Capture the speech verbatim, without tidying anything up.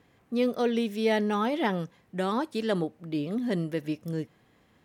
Nhưng Olivia nói rằng đó chỉ là một điển hình về việc người